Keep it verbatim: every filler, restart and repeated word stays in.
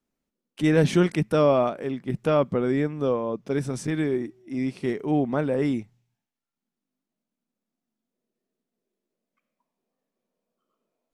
que era yo el que estaba, el que estaba perdiendo tres a cero y, y dije, uh, mal ahí.